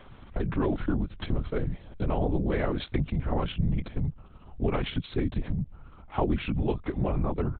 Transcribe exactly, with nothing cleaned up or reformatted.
I drove here with Timothy, and all the way I was thinking how I should meet him, what I should say to him, how we should look at one another,